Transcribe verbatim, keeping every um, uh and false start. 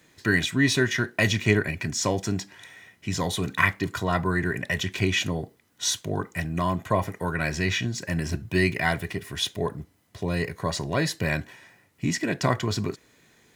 Experienced researcher, educator, and consultant. He's also an active collaborator in educational, sport, and nonprofit organizations, and is a big advocate for sport and play across a lifespan. He's going to talk to us about